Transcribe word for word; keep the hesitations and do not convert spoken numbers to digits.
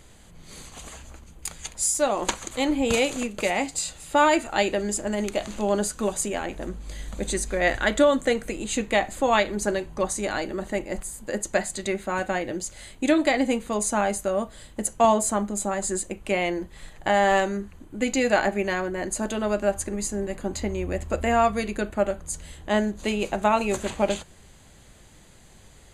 So in here you get five items and then you get a bonus glossy item, which is great. I don't think that you should get four items and a glossy item. I think it's it's best to do five items. You don't get anything full size though. It's all sample sizes again. Um, they do that every now and then, so I don't know whether that's going to be something they continue with, but they are really good products, and the value of the product